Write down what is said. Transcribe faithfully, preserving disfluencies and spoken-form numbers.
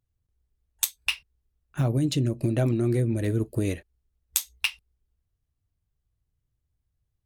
Ahabw'enki nokunda munonga ebimuri ebirikwera.